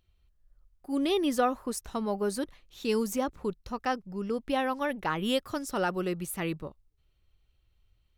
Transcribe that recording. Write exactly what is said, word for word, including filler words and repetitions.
কোনে নিজৰ সুস্থ মগজুত সেউজীয়া ফুট থকা গুলপীয়া ৰঙৰ গাড়ী এখন চলাবলৈ বিচাৰিব?